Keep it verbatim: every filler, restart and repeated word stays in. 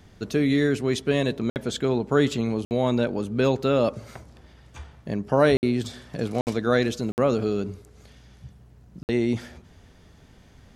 The two years we spent at the Memphis School of Preaching was one that was built up and praised as one of the greatest in the brotherhood. The